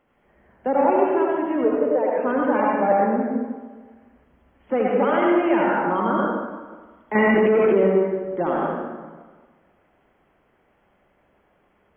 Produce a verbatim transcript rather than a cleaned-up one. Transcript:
that all you have to do is hit that contact button, say, sign me up, Mama, and it is done.